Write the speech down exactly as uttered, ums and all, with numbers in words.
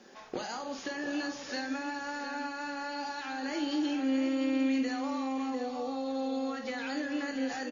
وأرسلنا السماء عليهم مدرارا وجعلنا الأنهار